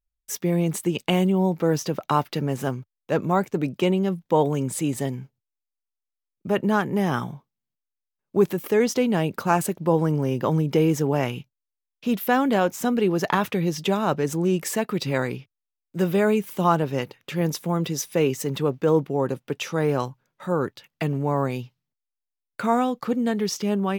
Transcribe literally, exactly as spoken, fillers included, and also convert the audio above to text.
Experience the annual burst of optimism that marked the beginning of bowling season. But not now. With the Thursday night Classic Bowling League only days away, he'd found out somebody was after his job as league secretary. The very thought of it transformed his face into a billboard of betrayal, hurt, and worry. Carl couldn't understand why